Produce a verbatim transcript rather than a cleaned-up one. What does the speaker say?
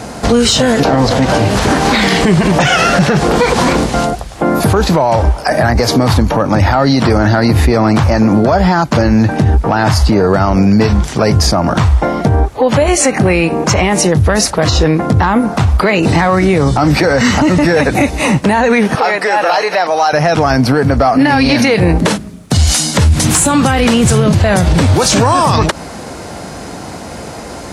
Blue shirt. Charles Mickey. First of all, and I guess most importantly, how are you doing? How are you feeling? And what happened last year around mid, late summer? Well, basically, to answer your first question, I'm great. How are you? I'm good. I'm good. Now that we've cleared I'm good, that but up. I didn't have a lot of headlines written about no, me. No, you and... didn't. Somebody needs a little therapy. What's wrong?